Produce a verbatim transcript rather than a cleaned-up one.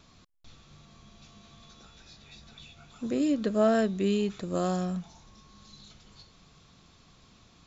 би два би два